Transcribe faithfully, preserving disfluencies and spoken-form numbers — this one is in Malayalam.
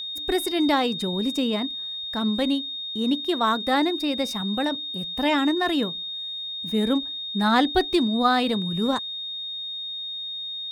പ്രസിഡന്റായി ജോലി ചെയ്യാൻ കമ്പനി എനിക്ക് വാഗ്ദാനം ചെയ്ത ശമ്പളം എത്രയാണെന്നറിയോ? വെറും നാൽപ്പത്തിമൂവായിരം ഉലുവ.